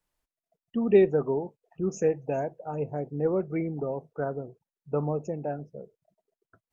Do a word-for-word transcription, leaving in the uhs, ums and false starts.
Two days ago you said that I had never dreamed of travel, the merchant answered.